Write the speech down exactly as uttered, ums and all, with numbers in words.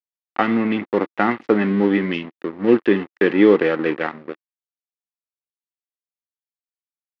hanno un'importanza nel movimento molto inferiore alle gambe.